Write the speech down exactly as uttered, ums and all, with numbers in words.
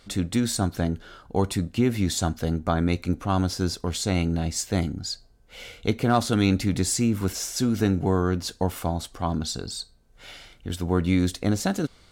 to do something or to give you something by making promises or saying nice things. It can also mean to deceive with soothing words or false promises. Here's the word used in a sentence.